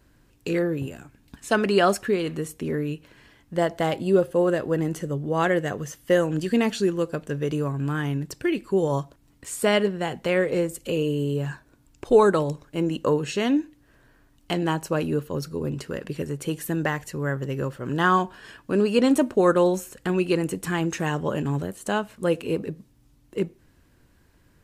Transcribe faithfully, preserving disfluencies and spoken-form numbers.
area. Somebody else created this theory that that U F O that went into the water that was filmed, you can actually look up the video online, it's pretty cool, said that there is a portal in the ocean, and that's why U F Os go into it, because it takes them back to wherever they go from. Now, when we get into portals and we get into time travel and all that stuff, like it, it, it